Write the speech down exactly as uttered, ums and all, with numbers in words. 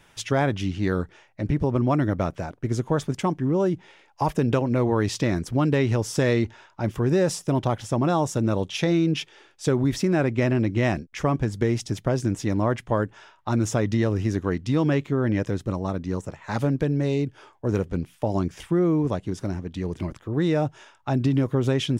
strategy here. And people have been wondering about that because, of course, with Trump, you really often don't know where he stands. One day he'll say, I'm for this, then he'll talk to someone else, and that'll change. So we've seen that again and again. Trump has based his presidency in large part on this idea that he's a great deal maker, and yet there's been a lot of deals that haven't been made or that have been falling through, like he was going to have a deal with North Korea on denuclearization.